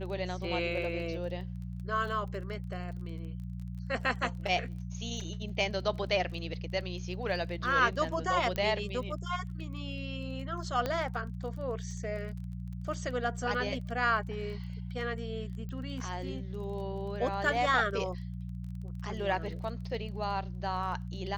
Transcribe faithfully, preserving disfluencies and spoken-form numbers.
quella in automatico è la Sì. peggiore. No, no, per me Termini. Beh, sì, intendo dopo Termini, perché Termini sicuro è la peggiore. Ah, Io dopo intendo dopo Termini, Termini. dopo Termini, non lo so, Lepanto forse. Forse quella zona lì, Ade- Prati, piena di, di turisti. Allora, l'EPA per... Ottaviano. Allora, per Ottaviano. quanto riguarda i